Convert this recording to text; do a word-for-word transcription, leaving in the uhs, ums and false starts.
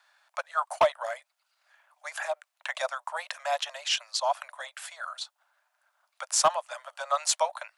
But you're quite right. We've had together great imaginations, often great fears. But some of them have been unspoken.